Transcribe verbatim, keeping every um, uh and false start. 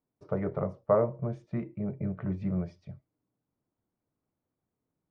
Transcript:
ее транспарентности и инклюзивности.